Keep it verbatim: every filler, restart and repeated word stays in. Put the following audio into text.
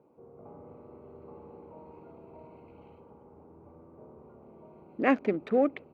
Nach dem Tod